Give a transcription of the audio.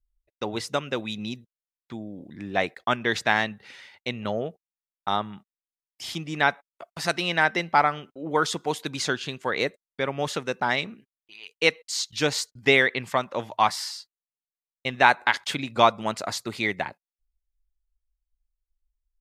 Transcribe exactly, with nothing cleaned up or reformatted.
the wisdom that we need to like understand and know. Um, hindi nat sa tingin natin parang we're supposed to be searching for it, pero most of the time it's just there in front of us, and that actually God wants us to hear that.